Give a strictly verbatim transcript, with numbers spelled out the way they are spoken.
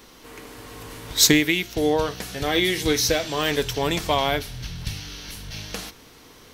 C V four, and I usually set mine to twenty-five.